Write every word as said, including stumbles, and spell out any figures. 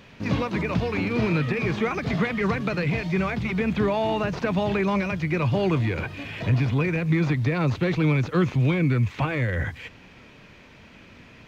I'd love to get a hold of you when the day is through. I'd like to grab you right by the head. You know, after you've been through all that stuff all day long, I'd like to get a hold of you and just lay that music down, especially when it's Earth, Wind, and Fire.